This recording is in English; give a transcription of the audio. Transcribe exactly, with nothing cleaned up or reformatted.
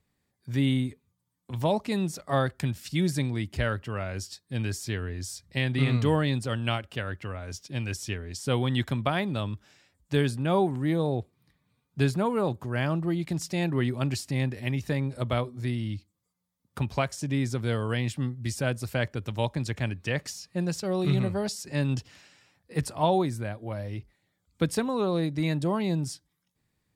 The Vulcans are confusingly characterized in this series, and the mm. Andorians are not characterized in this series. So when you combine them, there's no real there's no real ground where you can stand where you understand anything about the complexities of their arrangement besides the fact that the Vulcans are kind of dicks in this early mm-hmm. universe, and it's always that way. But similarly, the Andorians,